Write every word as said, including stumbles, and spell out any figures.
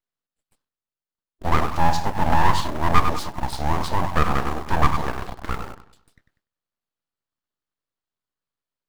Durante esta jornada seguramente se procedirá al Parlamento Latinoamericano.